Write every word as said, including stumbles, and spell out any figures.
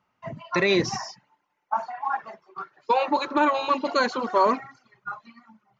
tres. Pon un poquito más, un poco de eso, por favor.